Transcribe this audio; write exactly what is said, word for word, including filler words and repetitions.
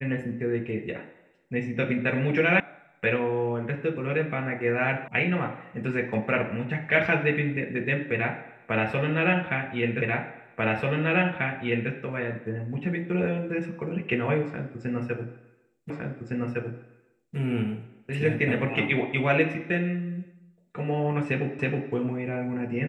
en el sentido de que ya, necesito pintar mucho naranja, pero el resto de colores van a quedar ahí nomás. Entonces comprar muchas cajas de, de, de témpera para solo naranja y el témpera para solo naranja y el resto vaya a tener mucha pintura de, de esos colores que no voy a usar, entonces no sé. O sea, entonces no sé. Mm, sí, se entiende, porque igual, igual existen, como no sé, pues, podemos ir a alguna tienda